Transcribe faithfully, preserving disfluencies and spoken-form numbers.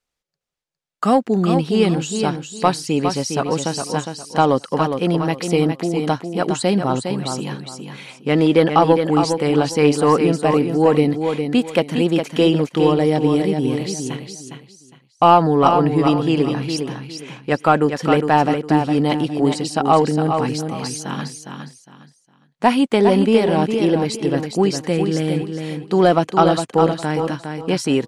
Kaupungin hienossa, passiivisessa osassa talot ovat enimmäkseen puuta ja usein valkoisia, ja niiden avokuisteilla seisoo ympäri vuoden pitkät rivit keinutuoleja vieri vieressä. Aamulla on hyvin hiljaista, ja kadut lepäävät tyhjinä ikuisessa auringonpaisteessaan. Vähitellen vieraat ilmestyvät kuisteilleen, tulevat alas portaita ja siirtyvät